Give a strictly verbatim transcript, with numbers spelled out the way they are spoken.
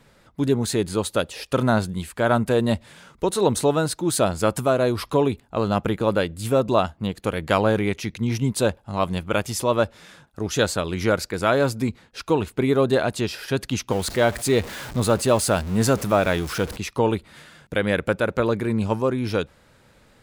Bude musieť zostať štrnásť dní v karanténe. Po celom Slovensku sa zatvárajú školy, ale napríklad aj divadlá, niektoré galérie či knižnice, hlavne v Bratislave. Rušia sa lyžiarske zájazdy, školy v prírode a tiež všetky školské akcie, no zatiaľ sa nezatvárajú všetky školy. Premiér Peter Pellegrini hovorí, že